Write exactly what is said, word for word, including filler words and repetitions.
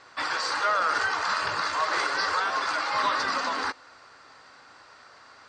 The stern of the trap in the clutches of a